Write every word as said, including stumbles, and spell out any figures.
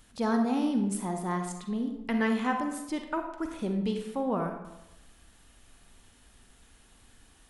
John Ames has asked me, and I haven't stood up with him before.